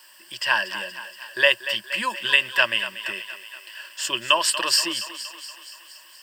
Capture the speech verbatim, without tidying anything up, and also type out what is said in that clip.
Italian, letti più lentamente sul nostro sito